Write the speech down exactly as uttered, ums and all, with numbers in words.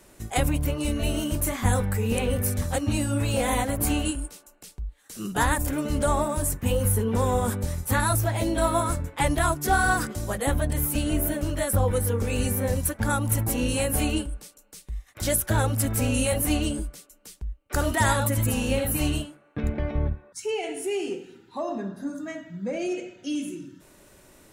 Everything you need to help create a new reality. Bathroom doors, paints and more, tiles for indoor and outdoor. Whatever the season, there's always a reason to come to T N Z. Just come to T N Z. Come down to T N Z. T N Z, home improvement made easy.